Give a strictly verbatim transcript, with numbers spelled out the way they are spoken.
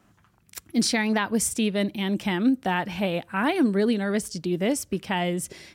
and sharing that with Stephen and Kim that, hey, I am really nervous to do this because